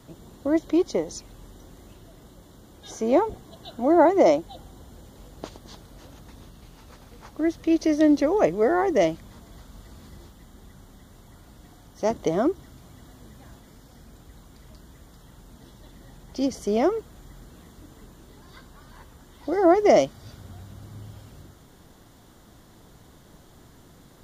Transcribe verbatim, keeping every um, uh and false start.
Where's Peaches? See them? Where are they? Where's Peaches and Joy? Where are they? Is that them? Do you see them? Where are they?